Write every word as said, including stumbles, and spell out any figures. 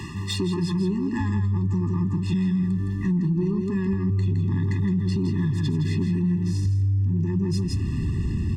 She was wheeled out of the, of the cab, and the wheelbarrow came back empty after a few minutes, and there was